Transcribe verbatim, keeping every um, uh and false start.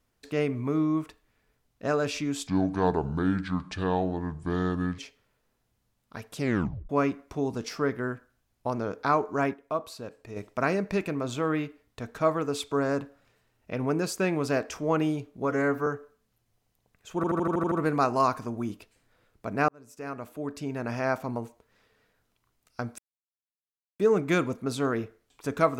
game moved. L S U still got a major talent advantage. I can't quite pull the trigger on the outright upset pick, but I am picking Missouri to cover the spread. And when this thing was at twenty, whatever, this would have been my lock of the week. But now that it's down to fourteen and a half, I'm a, I'm feeling good with Missouri to cover the